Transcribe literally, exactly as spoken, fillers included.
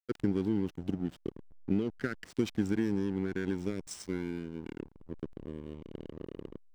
этим году немножко в другую сторону. Но как с точки зрения именно реализации вот этого